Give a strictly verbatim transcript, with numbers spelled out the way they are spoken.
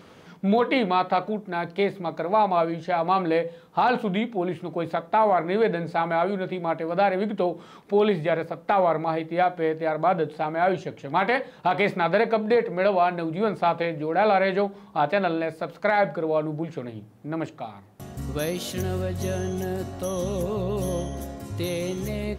મોટી માથાકૂટના કેસમાં કરવામાં આવ્યું છે। આ મામલે હાલ સુધી પોલીસનું કોઈ સત્તાવાર નિવેદન સામે આવ્યું નથી, માટે વધારે વિગતો પોલીસ જ્યારે સત્તાવાર માહિતી આપે ત્યારબાદ જ સામે આવી શકશે। માટે આ કેસના દરેક અપડેટ મેળવવા નવજીવન સાથે જોડાયેલા રહેજો। આ ચેનલને સબસ્ક્રાઇબ કરવાનું ભૂલશો નહીં। નમસ્કાર। વૈષ્ણવજન તો તેને